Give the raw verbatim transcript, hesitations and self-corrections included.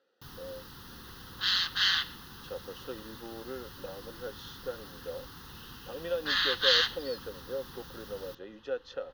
어, 자, 벌써 일부를 마무리할 시간입니다. 박민아님께서 통해 주셨는데요. 브로콜리 너마저 유자차